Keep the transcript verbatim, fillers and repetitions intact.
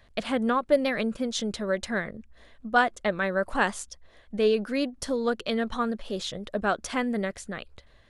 It had not been their intention to return, but, at my request, they agreed to look in upon the patient about ten the next night.